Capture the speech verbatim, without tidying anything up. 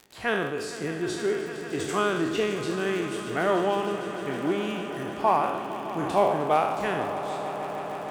cannabis industry is trying to change the names marijuana and weed and pot when talking about cannabis.